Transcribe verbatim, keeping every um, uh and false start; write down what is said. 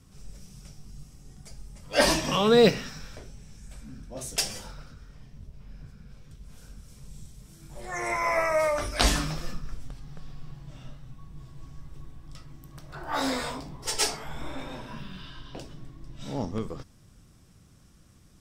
Allez. Wasser. Oh, over.